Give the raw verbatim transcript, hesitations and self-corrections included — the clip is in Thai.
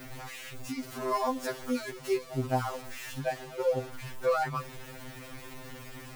ที่พร้อมจะกลืนกินเราและโลกกลายมา